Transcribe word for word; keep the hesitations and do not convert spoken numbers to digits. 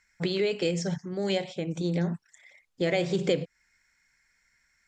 pibe, que eso es muy argentino. Y ahora dijiste